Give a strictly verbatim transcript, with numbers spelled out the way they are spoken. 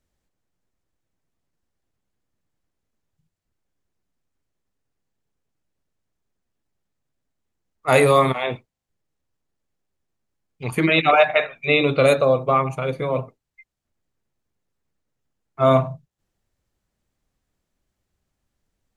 ايوه انا عارف. وفي مدينه واحد اثنين وثلاثه واربعه مش عارف ايه ورا. اه.